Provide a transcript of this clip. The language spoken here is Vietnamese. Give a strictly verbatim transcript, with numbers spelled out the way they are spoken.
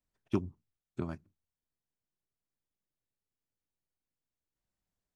chung, kiểu vậy.